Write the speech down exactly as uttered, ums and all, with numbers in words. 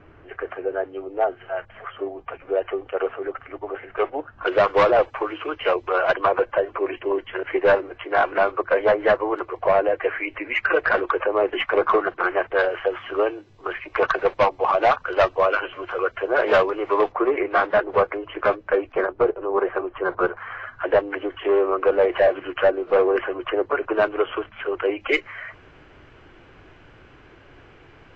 ከተገናኙና ዛትፎ ተግባራቸውን ጨርሰው ለክትልቁ መስልገቡ ከዛም በኋላ ፖሊሶች ያው በአድማ በታኝ ፖሊሶች ፌደራል መኪና ምናምን በቃ ያያበው ነበር ቋላ ከፊት ቢሽከረካሉ ከተማ ተሽከረከው ነበርና ተሰብስበን መስኪካ ከገባን በኋላ ከዛም በኋላ ህዝቡ ተበተነ ያው እኔ በበኩሌ እና አንዳንድ ጓደኞች ጋር ጠይቄ ነበር ነው ወሬ ሰምቼ ነበር አንዳንድ ልጆች መንገድ ላይ ታያሉት አሉ ወሬ ሰምቼ ነበር ግን አንድ ለሶስት ሰው ጠይቄ